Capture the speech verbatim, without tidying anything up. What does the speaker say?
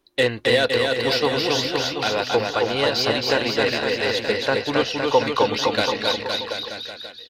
En teatro puso música a la compañía Sarita Rivera de espectáculos cómico-musicales.